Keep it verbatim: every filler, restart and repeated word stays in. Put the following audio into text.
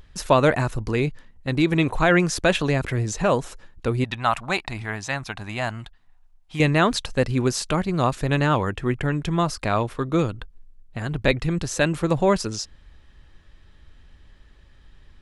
his father affably, and even inquiring specially after his health, though he did not wait to hear his answer to the end. He announced that he was starting off in an hour to return to Moscow for good, and begged him to send for the horses.